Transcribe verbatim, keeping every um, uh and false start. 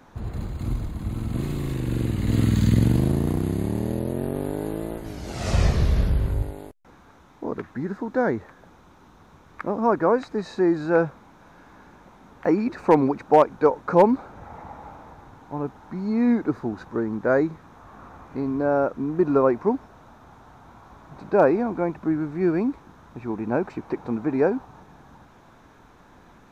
What a beautiful day. Oh, hi guys, this is uh, Aid from which bike dot com on a beautiful spring day in uh, middle of April. Today I'm going to be reviewing, as you already know because you've clicked on the video,